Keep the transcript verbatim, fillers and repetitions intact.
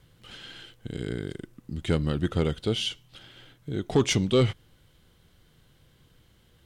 E, mükemmel bir karakter. E, Koçum da